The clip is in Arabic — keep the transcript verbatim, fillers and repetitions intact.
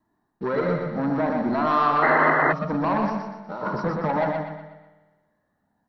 وايه ونبدل. انا ماسك الماوس خسرت والله.